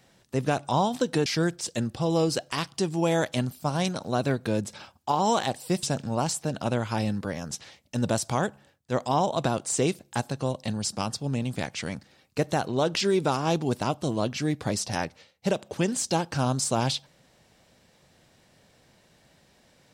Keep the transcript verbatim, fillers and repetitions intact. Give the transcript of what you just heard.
They've got all the good shirts and polos, activewear, and fine leather goods, all at fifty percent less than other high-end brands. And the best part? They're all about safe, ethical, and responsible manufacturing. Get that luxury vibe without the luxury price tag. Hit up quince.com slash